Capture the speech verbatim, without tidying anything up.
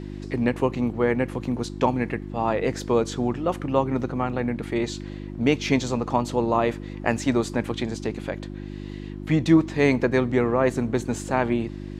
in networking, where networking was dominated by experts who would love to log into the command line interface, make changes on the console live, and see those network changes take effect. We do think that there will be a rise in business savvy